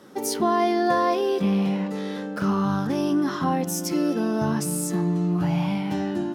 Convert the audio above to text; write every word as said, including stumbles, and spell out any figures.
Twilight air, calling hearts to the lost somewhere.